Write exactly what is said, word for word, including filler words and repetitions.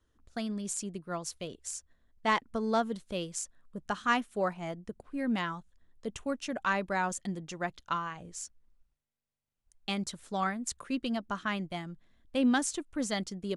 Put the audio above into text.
plainly see the girl's face. That beloved face with the high forehead, the queer mouth, the tortured eyebrows, and the direct eyes. And to Florence, creeping up behind them, they must have presented the